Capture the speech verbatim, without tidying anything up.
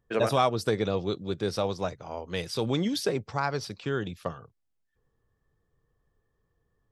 That's what I was thinking of with, with this. I was like, oh man. So when you say private security firm,